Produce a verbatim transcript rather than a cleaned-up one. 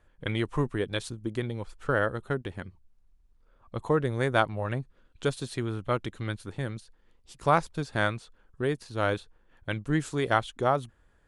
and the appropriateness of beginning with prayer occurred to him. Accordingly, that morning, just as he was about to commence the hymns, he clasped his hands, raised his eyes, and briefly asked God's